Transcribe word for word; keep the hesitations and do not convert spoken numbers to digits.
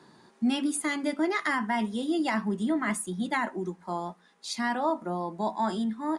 نویسندگان اولیه یهودی و مسیحی در اروپا شراب را با آیین‌ها